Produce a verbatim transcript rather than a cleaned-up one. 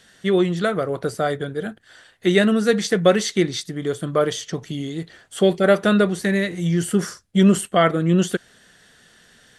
iyi oyuncular var orta sahayı döndüren. E, yanımıza bir işte Barış gelişti biliyorsun. Barış çok iyi. Sol taraftan da bu sene Yusuf, Yunus pardon, Yunus da